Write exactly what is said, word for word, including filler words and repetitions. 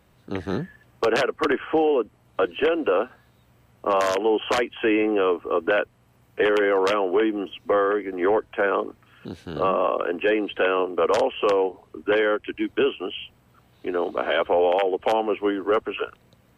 mm-hmm. but had a pretty full agenda, uh, a little sightseeing of, of that area around Williamsburg and Yorktown mm-hmm. uh, and Jamestown, but also there to do business, you know, on behalf of all the farmers we represent.